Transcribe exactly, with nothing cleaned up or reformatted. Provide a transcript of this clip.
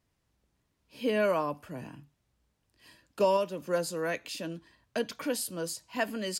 Hear our prayer. God of resurrection, at Christmas heaven is